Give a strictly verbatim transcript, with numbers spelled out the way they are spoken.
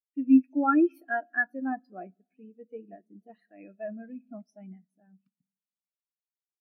Fe fydd gwaith ar adeiladwaith y prif adeilad yn dechrau o fewn yr wythnosau nesaf.